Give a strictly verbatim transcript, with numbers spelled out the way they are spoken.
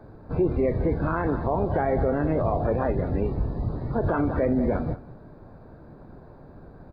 ที่เกียจที่ค้านของใจตัวนั้นให้ออกไปได้อย่างนี้ก็จำเป็นอย่าง